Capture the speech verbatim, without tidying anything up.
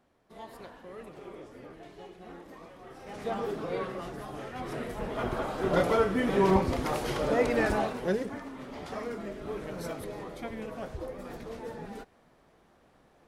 Allez.